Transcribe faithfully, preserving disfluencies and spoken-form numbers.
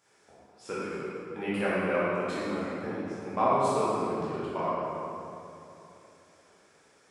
said the cook, and he counted out the two hundred pennies, and Bob was still clinging to his bottle.